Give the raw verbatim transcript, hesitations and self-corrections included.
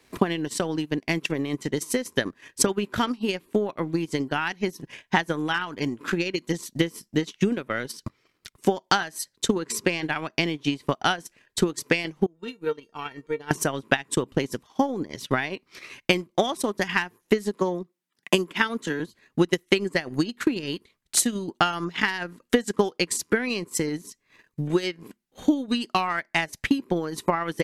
point in the soul even entering into the system. So we come here for a reason. God has has allowed and created this this this universe for us to expand our energies, for us to expand who we really are and bring ourselves back to a place of wholeness, right? And also to have physical encounters with the things that we create, to um, have physical experiences with who we are as people as far as the